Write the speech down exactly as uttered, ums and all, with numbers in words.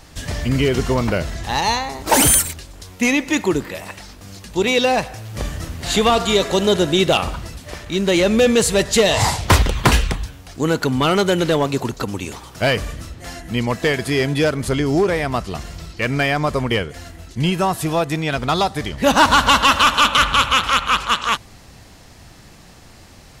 இங்க எதுக்கு வந்த? திருப்பி கொடுக்க. புரியல? சிவாஜியை கொன்னது நீதான். இந்த எம்எம்எஸ் வச்ச உனக்கு மரண தண்டனை வாங்கி கொடுக்க முடியும். ஏய், நீ மொட்டை அடிச்சு எம்ஜிஆர்னு சொல்லி ஊரை ஏமாத்தலாம், என்ன ஏமாத்த முடியாது. நீதான் சிவாஜின்னு எனக்கு நல்லா தெரியும்.